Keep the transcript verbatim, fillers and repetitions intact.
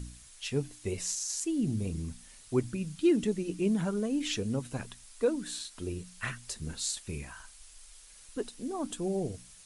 Much of this seeming would be due to the inhalation of that ghostly atmosphere. But not all.